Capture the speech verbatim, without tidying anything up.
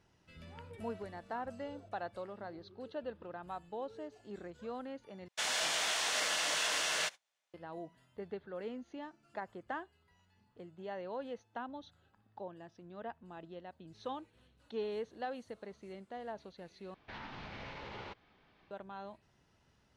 Muy buena tarde para todos los radioescuchas del programa Voces y Regiones en el de la U. Desde Florencia, Caquetá, el día de hoy estamos con la señora Mariela Pinzón, que es la vicepresidenta de la Asociación Armado